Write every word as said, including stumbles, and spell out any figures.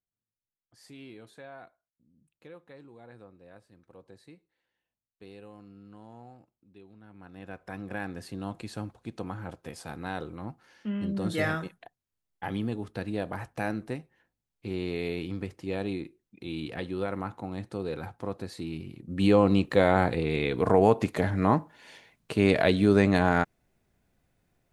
Sí, o sea, creo que hay lugares donde hacen prótesis, pero no de una manera tan grande, sino quizás un poquito más artesanal, ¿no? Mm, Entonces, a mí, ya. a mí me gustaría bastante eh, investigar y, y ayudar más con esto de las prótesis biónicas, eh, robóticas, ¿no? Que ayuden